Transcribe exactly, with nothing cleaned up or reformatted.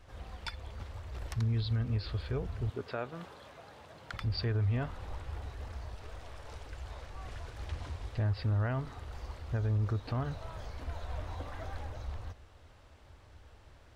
Amusement is fulfilled with the tavern. You can see them here, dancing around, having a good time.